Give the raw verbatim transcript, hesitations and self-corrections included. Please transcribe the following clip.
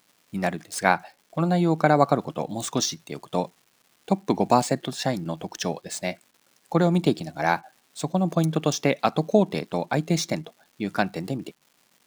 になるんですが、この内容から分かることをもう少し言っておくと、トップ ごパーセント 社員の特徴ですね。これを見ていきながら、そこのポイントとして後工程と相手視点という観点で見て、